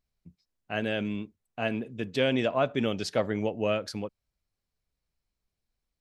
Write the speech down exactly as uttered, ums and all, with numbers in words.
And um and the journey that I've been on discovering what works and what